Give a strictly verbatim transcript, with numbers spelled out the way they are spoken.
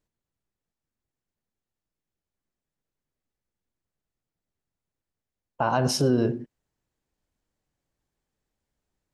答案是